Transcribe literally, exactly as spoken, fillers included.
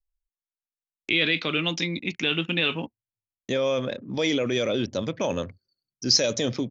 Erik, har du någonting ytterligare du funderar på? Ja, vad gillar du att göra utanför planen? Du säger att det är en fot-